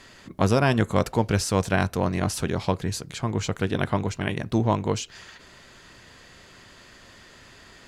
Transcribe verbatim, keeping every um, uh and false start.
az arányokat, kompresszort rátolni, azt, hogy a hangrészek is hangosak legyenek, hangos meg legyen túl hangos.